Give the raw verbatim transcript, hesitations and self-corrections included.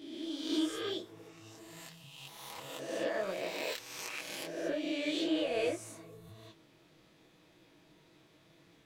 So here she is.